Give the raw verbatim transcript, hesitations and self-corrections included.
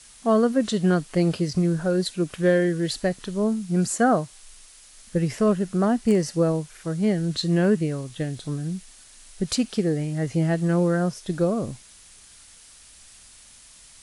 Oliver did not think his new host looked very respectable himself, but he thought it might be as well for him to know the old gentleman, particularly as he had nowhere else to go.